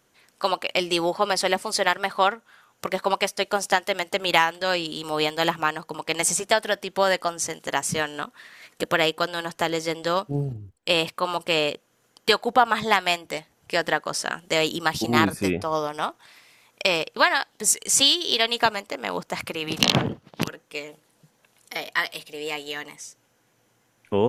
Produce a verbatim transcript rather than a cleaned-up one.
como que el dibujo me suele funcionar mejor porque es como que estoy constantemente mirando y, y moviendo las manos, como que necesita otro tipo de concentración, ¿no? Que por ahí cuando uno está leyendo Mm. es como que te ocupa más la mente que otra cosa, de Uy, imaginarte sí. todo, ¿no? Eh, bueno, pues, sí, irónicamente me gusta escribir igual, porque eh, a- escribía guiones.